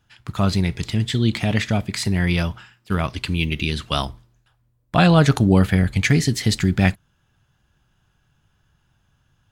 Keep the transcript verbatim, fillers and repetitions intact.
but causing a potentially catastrophic scenario throughout the community as well. Biological warfare can trace its history back